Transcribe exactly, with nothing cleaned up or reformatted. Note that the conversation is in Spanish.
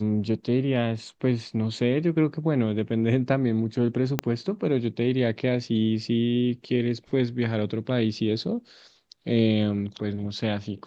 Mm, Yo te diría, es, pues no sé, yo creo que bueno, depende también mucho del presupuesto, pero yo te diría que así si quieres pues viajar a otro país y eso, em, pues no sé, así